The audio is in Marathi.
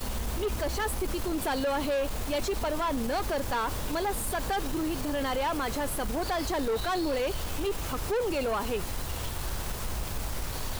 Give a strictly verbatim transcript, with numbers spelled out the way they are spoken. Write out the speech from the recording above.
मी कशा स्थितीतून चाललो आहे याची पर्वा न करता मला सतत गृहीत धरणाऱ्या माझ्या सभोवतालच्या लोकांमुळे मी थकून गेलो आहे.